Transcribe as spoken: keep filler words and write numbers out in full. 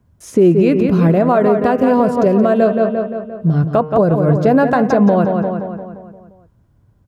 सेगीत भाडें वाडयतात हे हॉस्टेल मालक. म्हाका परवडचें ना तांचें मोल.